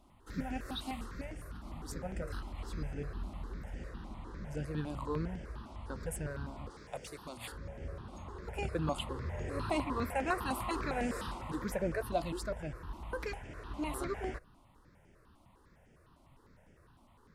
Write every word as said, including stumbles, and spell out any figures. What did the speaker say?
C'est pas le cas. Si vous voulez. Vous arrivez vers Rome, et après c'est à pied quoi. Okay. Un peu de marche quoi. Ouais, bon ça va, ça se fait quand même. Du coup, cinquante-quatre, il arrive juste après. Ok, merci beaucoup.